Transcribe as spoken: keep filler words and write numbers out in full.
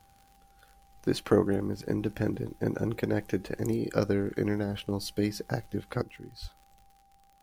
This program is independent and unconnected to any other international space-active countries.